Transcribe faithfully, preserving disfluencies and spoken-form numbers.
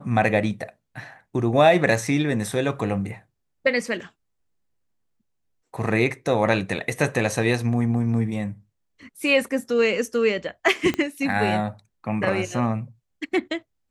Margarita. Uruguay, Brasil, Venezuela o Colombia. Venezuela. Correcto, órale, te la- esta te la sabías muy, muy, muy bien. Sí, es que estuve, estuve allá. Sí fui, Ah, con está bien. razón.